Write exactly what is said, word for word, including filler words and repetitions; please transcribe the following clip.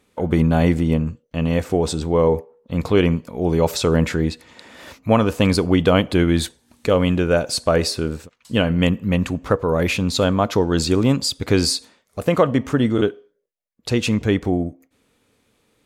will be Navy and, and Air Force as well, including all the officer entries. One of the things that we don't do is go into that space of, you know, men- mental preparation so much, or resilience, because I think I'd be pretty good at teaching people